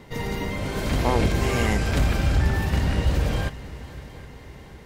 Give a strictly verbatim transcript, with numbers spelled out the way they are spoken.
Oh man.